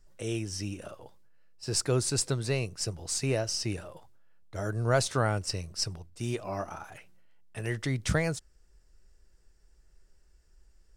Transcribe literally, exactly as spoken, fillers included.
A Z O. Cisco Systems Incorporated, symbol C S C O. Darden Restaurants Incorporated, symbol D R I. Energy Transfer